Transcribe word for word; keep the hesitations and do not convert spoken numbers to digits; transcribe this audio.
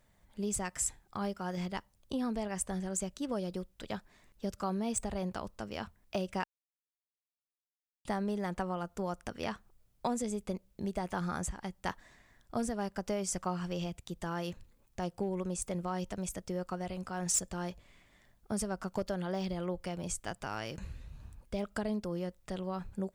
lisäksi aikaa tehdä ihan pelkästään sellaisia kivoja juttuja, jotka on meistä rentouttavia, eikä millään tavalla tuottavia. On se sitten mitä tahansa, että on se vaikka töissä kahvihetki tai, tai kuulumisten vaihtamista työkaverin kanssa tai on se vaikka kotona lehden lukemista tai telkkarin tuijottelua,